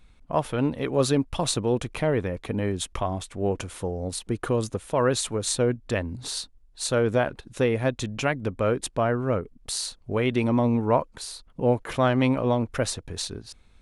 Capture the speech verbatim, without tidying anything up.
Often it was impossible to carry their canoes past waterfalls because the forests were so dense, so that they had to drag the boats by ropes, wading among rocks or climbing along precipices.